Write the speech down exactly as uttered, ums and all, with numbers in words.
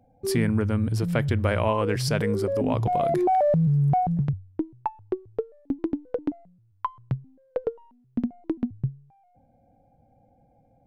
frequency and rhythm is affected by all other settings of the Wogglebug.